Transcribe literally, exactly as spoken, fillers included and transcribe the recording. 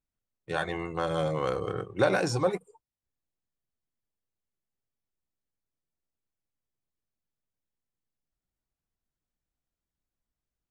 يعني ما لا لا الزمالك.